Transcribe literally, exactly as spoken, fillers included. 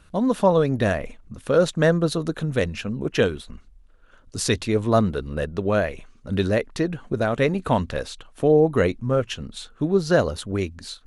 On the following day, the first members of the convention were chosen. The City of London led the way, and elected, without any contest, four great merchants, who were zealous Whigs.